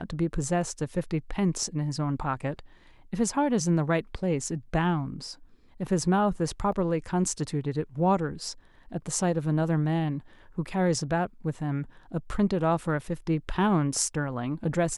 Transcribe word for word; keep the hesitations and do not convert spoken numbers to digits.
to be possessed of fifty pence in his own pocket, if his heart is in the right place, it bounds. If his mouth is properly constituted, it waters at the sight of another man who carries about with him a printed offer of fifty pounds sterling, addressed